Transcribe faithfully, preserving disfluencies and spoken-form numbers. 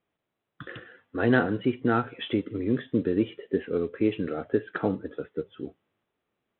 Meiner Ansicht nach steht im jüngsten Bericht des Europäischen Rates kaum etwas dazu.